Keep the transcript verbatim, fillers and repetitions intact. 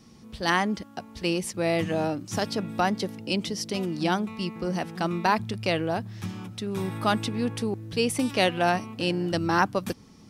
planned a place where uh, such a bunch of interesting young people have come back to Kerala to contribute to placing Kerala in the map of the